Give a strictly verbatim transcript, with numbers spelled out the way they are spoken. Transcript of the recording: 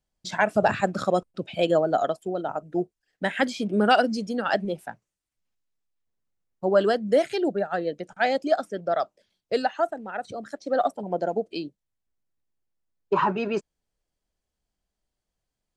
مش عارفه بقى حد خبطه بحاجه ولا قرصوه ولا عضوه، ما حدش ما راضي يديني عقد نافع. هو الواد داخل وبيعيط، بتعيط ليه؟ اصل اتضرب. اللي حصل ما اعرفش، هو ما خدش باله اصلا هم ضربوه بايه يا حبيبي.